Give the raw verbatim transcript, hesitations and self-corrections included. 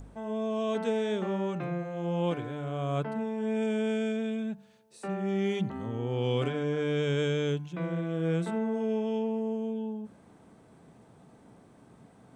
ode onore a te, Signore Gesù.